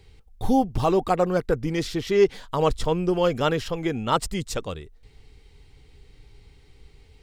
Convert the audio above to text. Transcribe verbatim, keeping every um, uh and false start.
খুব ভালো কাটানো একটা দিনের শেষে আমার ছন্দময় গানের সঙ্গে নাচতে ইচ্ছা করে।